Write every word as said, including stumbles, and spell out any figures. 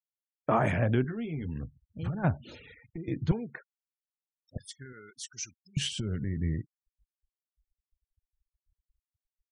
I had a dream. Oui. Voilà. Et donc, ce que, ce que je pousse les, les